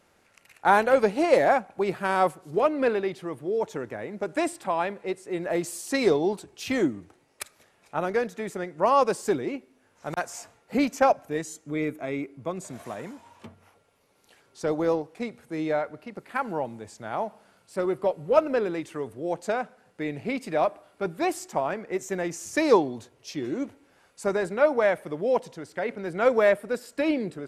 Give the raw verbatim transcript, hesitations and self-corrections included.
And over here, we have one milliliter of water again, but this time it's in a sealed tube. And I'm going to do something rather silly, and that's heat up this with a Bunsen flame. So we'll keep, the, uh, we'll keep a camera on this now. So we've got one milliliter of water being heated up, but this time it's in a sealed tube. So there's nowhere for the water to escape, and there's nowhere for the steam to